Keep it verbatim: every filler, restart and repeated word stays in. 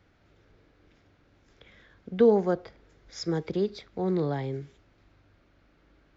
довод смотреть онлайн